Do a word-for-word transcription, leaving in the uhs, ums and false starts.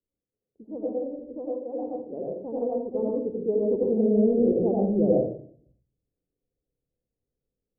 etabliert.